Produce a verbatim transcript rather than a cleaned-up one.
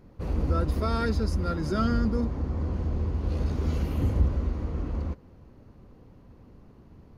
Mudar de faixa, sinalizando.